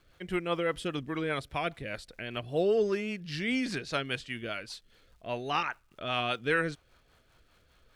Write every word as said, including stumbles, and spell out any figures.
Into another episode of the Brutally Honest Podcast, and holy Jesus, I missed you guys a lot. Uh, there has